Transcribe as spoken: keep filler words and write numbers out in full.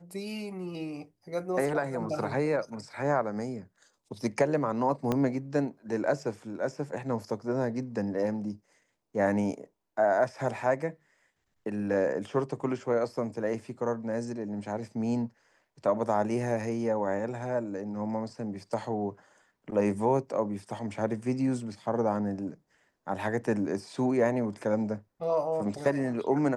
فكرتيني بجد، اي مسرحية لا، هي جامدة أوي. مسرحية مسرحية عالمية، وبتتكلم عن نقط مهمة جدا. للأسف للأسف احنا مفتقدينها جدا الأيام دي. يعني أسهل حاجة، ال- الشرطة كل شوية أصلا تلاقي في قرار نازل اللي مش عارف مين اتقبض عليها هي وعيالها، لأن هما مثلا بيفتحوا لايفات أو بيفتحوا مش عارف فيديوز بتحرض عن ال... عن الحاجات ال- السوء يعني والكلام ده. اه اه فمتخيل فاهم. إن الأم